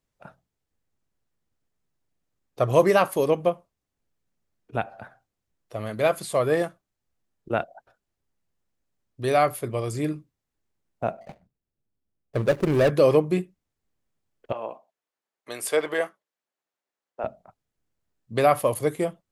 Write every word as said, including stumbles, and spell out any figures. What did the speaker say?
طب هو بيلعب في اوروبا؟ لا. تمام. بيلعب في السعوديه؟ لا. بيلعب في البرازيل؟ لا. انت متاكد ان اللعيب ده اوروبي؟ اه. من صربيا؟ لا. بيلعب في افريقيا؟